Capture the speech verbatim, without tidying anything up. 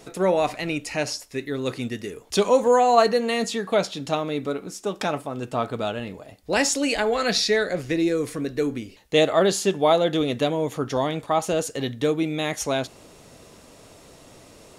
throw off any test that you're looking to do. So overall, I didn't answer your question, Tommy, but it was still kind of fun to talk about anyway. Lastly, I want to share a video from Adobe. They had artist Sid Weiler doing a demo of her drawing process at Adobe Max last